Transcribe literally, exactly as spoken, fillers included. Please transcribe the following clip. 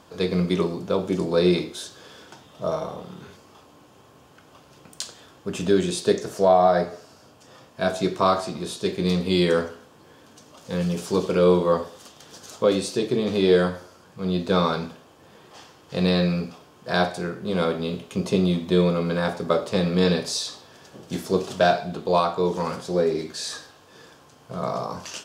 they're going to be the, they'll be the legs. Um, what you do is you stick the fly, after you epoxy it, you stick it in here, and then you flip it over. Well, you stick it in here when you're done, and then after, you know, you continue doing them, and after about ten minutes, you flip the, bat, the block over on its legs. Uh,